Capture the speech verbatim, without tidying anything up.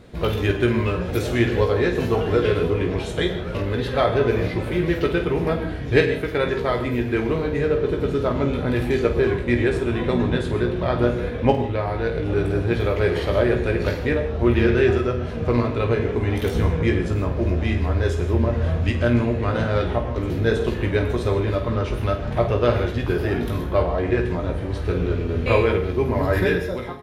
قد يتم تسويه وضعياتهم، دونك هذا انا اللي مش صحيح، مانيش قاعد هذا اللي نشوف فيه، مي بوتيتر هما هذه الفكره اللي قاعدين يتداولوها اللي هذا بوتيتر زاد عمل ان افي دابيل كبير ياسر اللي يكونوا الناس ولات قاعده مقبله على الهجره غير الشرعيه بطريقه كبيره، واللي هذا زاد فما ان ترافاي دو كوميونيكاسيون كبير لازمنا نقوموا به مع الناس هذوما، لانه معناها الحق الناس تبقي بانفسها، ولينا قلنا شفنا حتى ظاهره جديده هذه اللي نلقاو عائلات معناها في وسط القوارب هذوما وعائلات